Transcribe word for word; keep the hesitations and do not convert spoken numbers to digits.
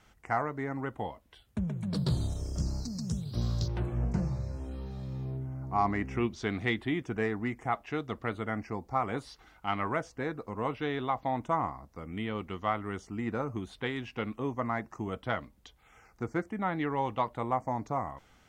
Caribbean Report. Army troops in Haiti today recaptured the presidential palace and arrested Roger Lafontaine, the neo-Duvalierist leader who staged an overnight coup attempt. The fifty-nine-year-old Doctor Lafontaine